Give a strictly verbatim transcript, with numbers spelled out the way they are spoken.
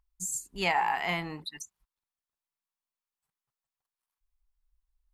Yeah, and just